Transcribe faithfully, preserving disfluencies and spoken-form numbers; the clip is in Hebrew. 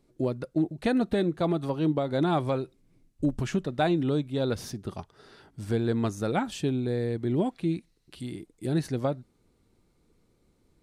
הוא, הוא, הוא כן נותן כמה דברים בהגנה, אבל הוא פשוט עדיין לא הגיע לסדרה. ולמזלה של מילווקי, כי יאניס לבד